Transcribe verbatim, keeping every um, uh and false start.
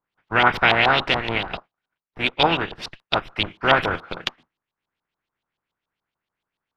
Raphael Daniel, the oldest of the Brotherhood.